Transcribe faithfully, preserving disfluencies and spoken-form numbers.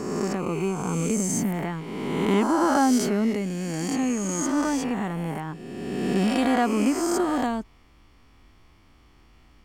작업이 마무리됐습니다. 일부만 지연되니 연차 이용에 참고하시기 바랍니다. 인길이다 보니 평소보다